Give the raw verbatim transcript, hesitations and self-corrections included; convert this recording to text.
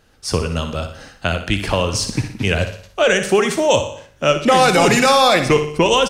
sort of number uh, because, you know, I don't forty-four. Uh, nine ninety-nine. It's not like